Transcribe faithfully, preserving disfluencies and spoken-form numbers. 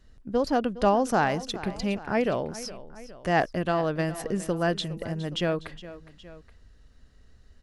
built out of doll's eyes to contain idols. That, at all events, is the legend and the joke.